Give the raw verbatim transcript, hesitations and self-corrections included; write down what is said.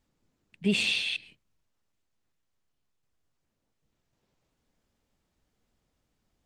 Vixe.